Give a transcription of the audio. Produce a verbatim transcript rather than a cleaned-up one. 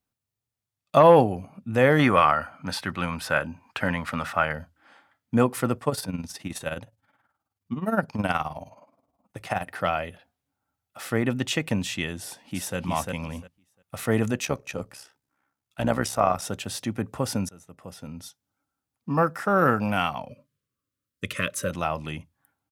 Oh, there you are, Mister Bloom said, turning from the fire. Milk for the pussins, he said. Mirk now, the cat cried. Afraid of the chickens she is, he said mockingly. He said, he said, Afraid of the chook-chooks. I never saw such a stupid pussins as the pussins. Mirk her now, the cat said loudly.